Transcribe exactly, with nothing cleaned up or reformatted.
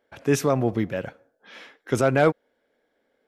This one will be better because I know